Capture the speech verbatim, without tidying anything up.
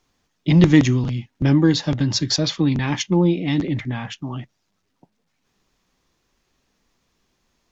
Individually, members have been successful nationally and internationally.